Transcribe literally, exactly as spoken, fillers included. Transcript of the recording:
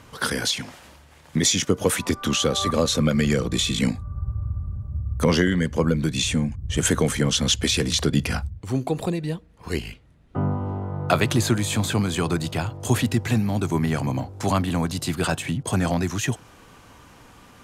Création. Mais si je peux profiter de tout ça, c'est grâce à ma meilleure décision. Quand j'ai eu mes problèmes d'audition, j'ai fait confiance à un spécialiste Audica. Vous me comprenez bien? Oui. Avec les solutions sur mesure d'Audica, profitez pleinement de vos meilleurs moments. Pour un bilan auditif gratuit, prenez rendez-vous sur